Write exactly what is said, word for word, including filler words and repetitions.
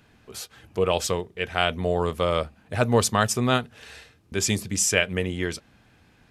but also it had more of a it had more smarts than that. This seems to be set many years